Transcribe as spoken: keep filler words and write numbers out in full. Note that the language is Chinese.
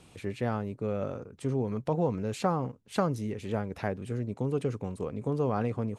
是这样一个，就是我们包括我们的上上级也是这样一个态度，就是你工作就是工作，你工作完了以后你